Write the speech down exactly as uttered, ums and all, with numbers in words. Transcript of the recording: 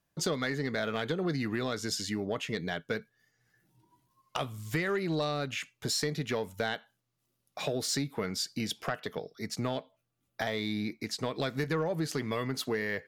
What's so amazing about it, and I don't know whether you realize this as you were watching it, Nat, but a very large percentage of that whole sequence is practical. It's not a, it's not like, there are obviously moments where